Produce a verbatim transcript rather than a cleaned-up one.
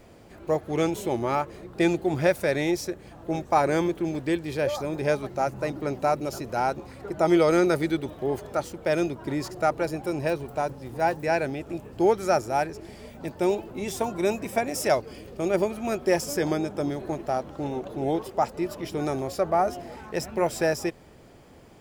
procurando somar, tendo como referência, como parâmetro, um modelo de gestão de resultados que está implantado na cidade, que está melhorando a vida do povo, que está superando crise, que está apresentando resultados diariamente em todas as áreas. Então, isso é um grande diferencial. Então, nós vamos manter essa semana também o contato com, com outros partidos que estão na nossa base. Esse processo